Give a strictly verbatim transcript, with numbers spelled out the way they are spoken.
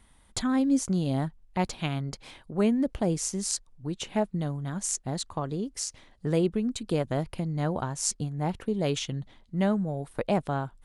Time is near at hand when the places which have known us as colleagues, labouring together, can know us in that relation no more for ever.